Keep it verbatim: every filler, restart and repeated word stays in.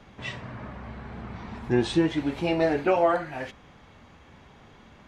And as soon as we came in the door, I